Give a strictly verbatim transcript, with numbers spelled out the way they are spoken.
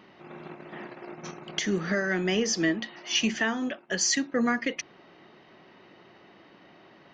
To her amazement, she found a supermarket